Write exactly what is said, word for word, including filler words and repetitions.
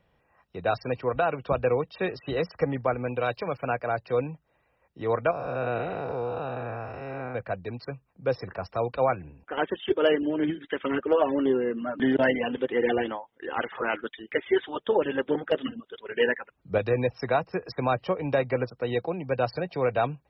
የዳስነች ወረዳ አርብቶ አደሮች ሲኤስ ከሚባል መንደራቸው መፈናቀላቸውን የወረዳው በካድምጽ በስልክ አስታውቀዋል። ከአስር ሺህ በላይ መሆኑ ህዝብ ተፈናቅሎ አሁን ልዩ ኃይል ያለበት ኤሪያ ላይ ነው አርፎ ያሉት። ከሲኤስ ወጥቶ ወደ ለቦ ሙቀት ነው የመጡት ወደ ሌላ ቀበሌ። በደህንነት ስጋት ስማቸው እንዳይገለጽ ጠየቁን በዳስነች ወረዳም